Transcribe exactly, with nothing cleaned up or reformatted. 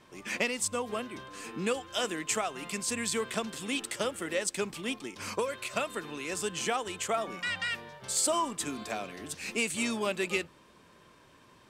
And it's no wonder. No other trolley considers your complete comfort as completely or comfortably as a jolly trolley. So, Toontowners, if you want to get